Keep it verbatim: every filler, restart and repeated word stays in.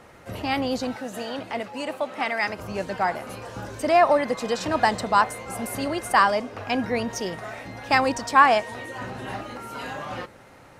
Pan-Asian cuisine and a beautiful panoramic view of the gardens. Today I ordered the traditional bento box, some seaweed salad, and green tea. Can't wait to try it.